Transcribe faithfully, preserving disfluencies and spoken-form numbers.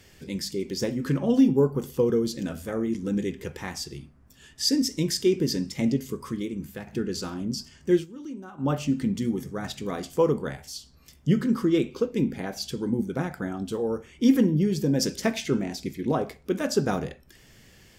Inkscape is that you can only work with photos in a very limited capacity. Since Inkscape is intended for creating vector designs, there's really not much you can do with rasterized photographs. You can create clipping paths to remove the background, or even use them as a texture mask if you'd like, but that's about it.